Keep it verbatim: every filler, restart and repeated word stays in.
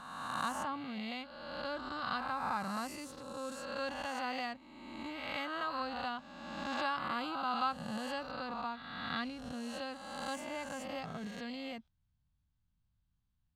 आसा म्हणलें तर तूं आतां फार्मासिस्ट कोर्स करता जाल्यार तूं केन्ना वयता तुज्या आई बाबाक मदत करपाक आनी थंयसर कसले कसले अडचणी येता